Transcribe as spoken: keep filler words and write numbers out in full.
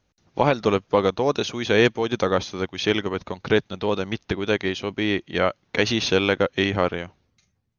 Vahel tuleb aga toode suisa e-poodi tagastada, kui selgub, et konkreetne toode mitte kuidagi ei sobi ja käsi sellega ei harju.